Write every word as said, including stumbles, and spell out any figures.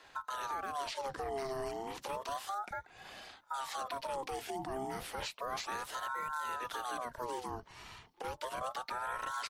Esta tornado en mi treinta y cinco, y ciento treinta y cinco en mi fastuosa ceremonia de querido podido prácticamente todos los reyes